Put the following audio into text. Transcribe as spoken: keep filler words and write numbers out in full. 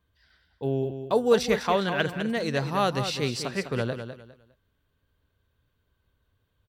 وأول شيء حاولنا نعرف منه إذا هذا الشيء صحيح ولا لا.